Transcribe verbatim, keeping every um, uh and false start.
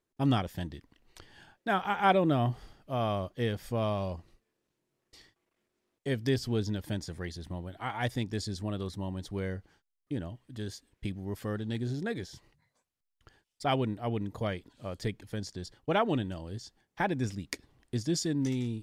I'm not offended. Now, I, I don't know uh, if uh, if this was an offensive racist moment. I, I think this is one of those moments where, you know, just people refer to niggas as niggas. So I wouldn't I wouldn't quite uh, take offense to this. What I want to know is, how did this leak? Is this in the